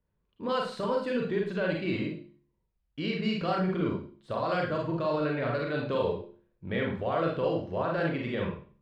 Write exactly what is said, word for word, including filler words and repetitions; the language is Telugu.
మా సమస్యను తీర్చడానికి ఈబీ కార్మికులు చాలా డబ్బు కావాలని అడగడంతో మేం వాళ్ళతో వాదానికి దిగాం.